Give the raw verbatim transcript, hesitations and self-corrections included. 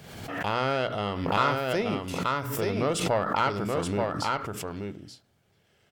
I um I think um, I think for the most part I prefer most part I prefer movies.